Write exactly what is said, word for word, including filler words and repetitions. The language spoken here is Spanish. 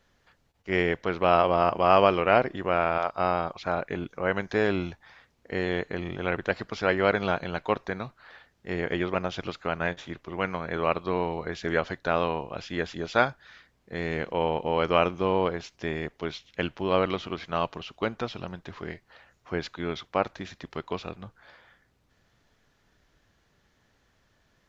que pues va, va, va a valorar y va a, o sea, el, obviamente el, eh, el, el arbitraje pues se va a llevar en la, en la corte, ¿no? Eh, ellos van a ser los que van a decir, pues bueno, Eduardo eh, se vio afectado así, así, así, eh, o, o Eduardo, este, pues él pudo haberlo solucionado por su cuenta, solamente fue, fue descuido de su parte y ese tipo de cosas, ¿no?